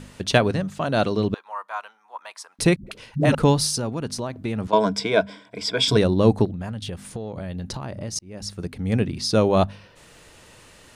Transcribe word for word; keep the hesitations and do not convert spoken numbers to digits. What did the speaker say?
a chat with him, find out a little bit more about him, what makes him tick, and of course, uh, what it's like being a volunteer, especially a local manager for an entire S E S for the community. So, uh,